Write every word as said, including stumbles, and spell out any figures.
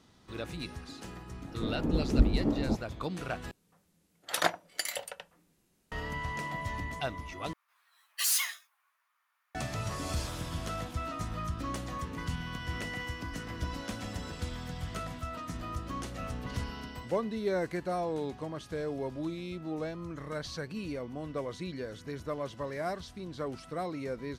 Fotografies. L'Atles de viatges de Comrad. Amb Joan. Bon dia, què tal? Com esteu? Avui volem resseguir el món de les illes, des de les Balears fins a Austràlia, des